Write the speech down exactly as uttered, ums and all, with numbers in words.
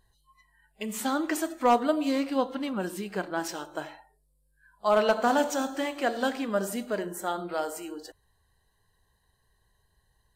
इंसान के साथ प्रॉब्लम यह है कि वो अपनी मर्जी करना चाहता है और अल्लाह ताला चाहते हैं कि अल्लाह की मर्जी पर इंसान राजी हो जाए।